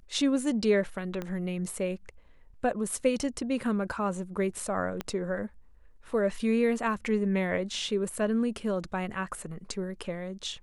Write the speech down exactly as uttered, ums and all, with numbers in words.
She was a dear friend of her namesake, but was fated to become a cause of great sorrow to her, for a few years after the marriage she was suddenly killed by an accident to her carriage.